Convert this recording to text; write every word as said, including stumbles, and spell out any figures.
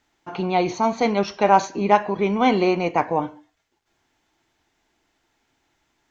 Makina izan zen euskaraz irakurri nuen lehenetakoa.